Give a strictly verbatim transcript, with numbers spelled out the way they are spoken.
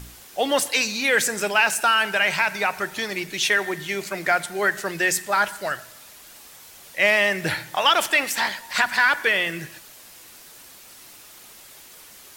Almost a year since the last time that I had the opportunity to share with you from God's Word from this platform. And a lot of things ha- have happened